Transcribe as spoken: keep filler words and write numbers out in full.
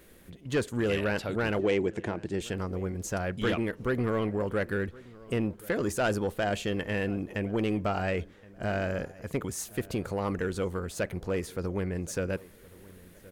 just really yeah, ran, totally. ran away with the competition on the women's side, breaking, yep. her, breaking her own world record in fairly sizable fashion and, and winning by, uh, I think it was fifteen kilometers over second place for the women. So that